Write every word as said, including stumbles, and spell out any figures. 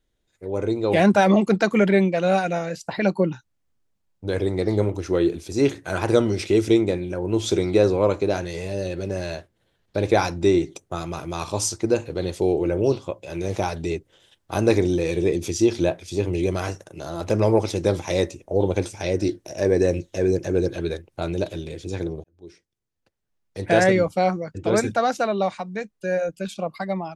هو الرنجة يعني ممكن. انت ممكن تاكل الرنجة؟ لا لا، استحيل اكلها. ده الرنجة رنجة ممكن شوية. الفسيخ أنا حتى كمان مش كيف رنجة، يعني لو نص رنجة صغيرة كده يعني إيه، يبقى أنا يبقى أنا كده عديت مع مع مع خص كده، يبقى أنا فوق وليمون خ... يعني أنا كده عديت. عندك ال- ال- الفسيخ، لا الفسيخ مش جاي معاه. أنا أعتبر عمري ما أكلت فدان في حياتي، عمري ما أكلت في حياتي أبدا أبدا أبدا أبدا. فأنا لا، الفسيخ اللي ما بحبوش. أنت ايوه مثلا، فاهمك. أنت طب مثلا. انت مثلا لو حبيت تشرب حاجة مع